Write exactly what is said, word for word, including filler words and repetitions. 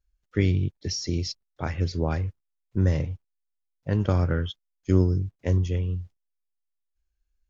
predeceased by his wife, May, and daughters, Julie and Jane.